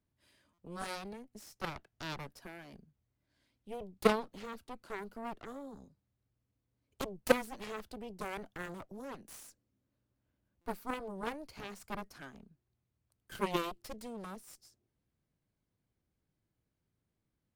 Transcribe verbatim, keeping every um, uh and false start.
One step at a time. You don't have to conquer it all. It doesn't have to be done all at once. Perform one task at a time. Create to-do lists.